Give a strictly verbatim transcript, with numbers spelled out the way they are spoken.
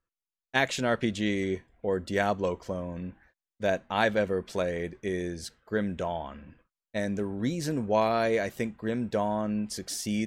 action R P G or Diablo clone that I've ever played is Grim Dawn. And the reason why I think Grim Dawn succeeds